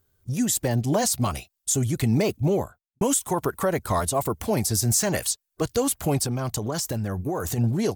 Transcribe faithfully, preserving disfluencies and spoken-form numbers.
You spend less money, so you can make more. Most corporate credit cards offer points as incentives, but those points amount to less than their worth in real